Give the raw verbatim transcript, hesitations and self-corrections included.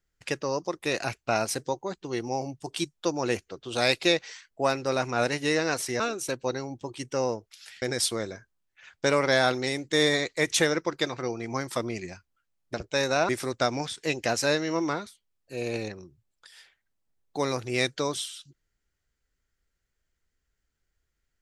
que todo porque hasta hace poco estuvimos un poquito molestos. Tú sabes que cuando las madres llegan así, ah, se ponen un poquito Venezuela, pero realmente es chévere porque nos reunimos en familia. De alta edad, disfrutamos en casa de mi mamá, eh, con los nietos.